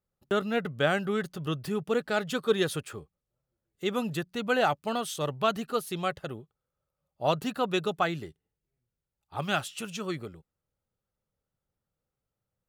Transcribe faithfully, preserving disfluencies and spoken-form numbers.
Internet ବ୍ୟାଣ୍ଡୱିଡ୍ଥ ବୃଦ୍ଧି ଉପରେ କାର୍ଯ୍ୟ କରିଆସୁଛୁ, ଏବଂ ଯେତେବେଳେ ଆପଣ ସର୍ବାଧିକ ସୀମାଠାରୁ ଅଧିକ ବେଗ ପାଇଲେ, ଆମେ ଆଶ୍ଚର୍ଯ୍ୟ ହୋଇଗଲୁ।